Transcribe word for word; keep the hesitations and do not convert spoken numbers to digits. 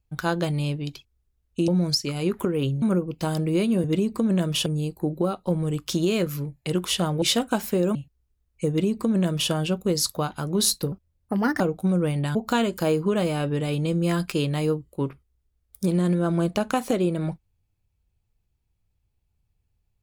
nkaaga n'ebiri omunsi ya Ukraine muri butando y'enyo bibiri ikumi na mushanju kugwa omuri Kiev erikushangwa ishakafero ebiri ikumi na mushanju kwezi kwa Agusto omwaka rukumi rwenda kukare kaihura yabira ine emyaka ena y'obukuru. Nyina nibamweta Catherine